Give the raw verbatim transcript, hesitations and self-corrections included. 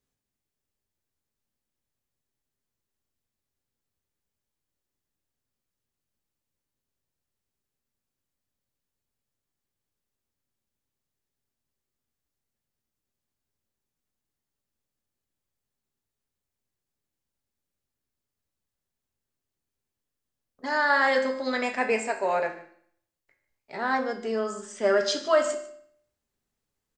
Ah, eu tô com um na minha cabeça agora. Ai, meu Deus do céu. É tipo esse.